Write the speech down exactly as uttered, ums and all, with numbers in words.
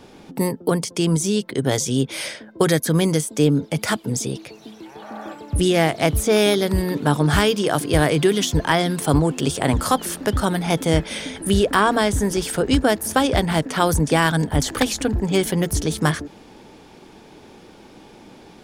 und dem Sieg über sie, oder zumindest dem Etappensieg. Wir erzählen, warum Heidi auf ihrer idyllischen Alm vermutlich einen Kropf bekommen hätte, wie Ameisen sich vor über zweieinhalbtausend Jahren als Sprechstundenhilfe nützlich machten